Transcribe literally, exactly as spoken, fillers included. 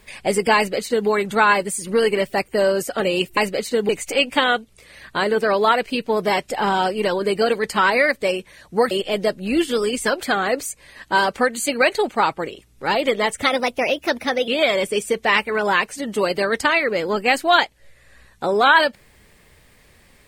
As the guys mentioned in Morning Drive, this is really going to affect those on a, as mentioned, fixed income. I know there are a lot of people that, uh, you know, when they go to retire, if they work, they end up usually sometimes uh, purchasing rental property, right? And that's kind of like their income coming in as they sit back and relax and enjoy their retirement. Well, guess what? A lot of